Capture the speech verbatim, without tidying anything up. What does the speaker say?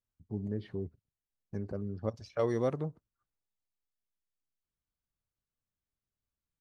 وبنشوي. انت من هواة الشوي برضو؟